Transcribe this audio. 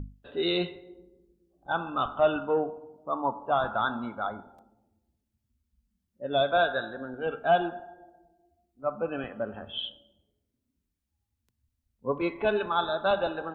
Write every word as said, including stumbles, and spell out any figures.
إيه؟ أما قلبه فمبتعد عني بعيد. العبادة اللي من غير قلب ربنا ما يقبلهاش. وبيتكلم على العبادة اللي من